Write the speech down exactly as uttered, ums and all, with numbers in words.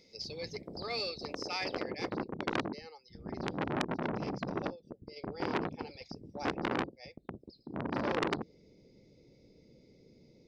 So as it grows inside there, it actually pushes down on the urethra. So it takes the hose from being round and kind of makes it flat, okay? So